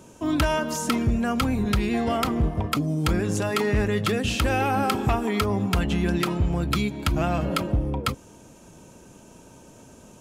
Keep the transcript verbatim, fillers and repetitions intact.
Nafsi na mwili wangu uweza yerejesha hayo maji yaliyomwagika.